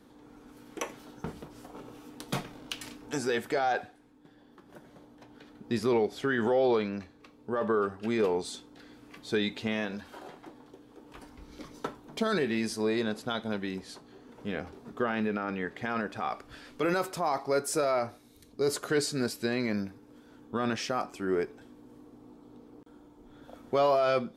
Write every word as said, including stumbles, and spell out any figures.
is they've got these little three rolling rubber wheels, so you can turn it easily and it's not going to be, you know, grinding on your countertop. But enough talk. Let's uh, let's christen this thing and run a shot through it. Well, uh,